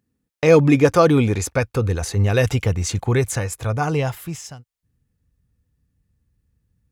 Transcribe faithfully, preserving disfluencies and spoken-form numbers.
È obbligatorio il rispetto della segnaletica di sicurezza stradale affissa